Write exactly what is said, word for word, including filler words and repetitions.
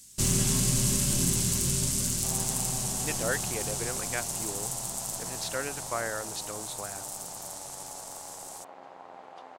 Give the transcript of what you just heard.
In the dark, he had evidently got fuel and had started a fire on the stone slab.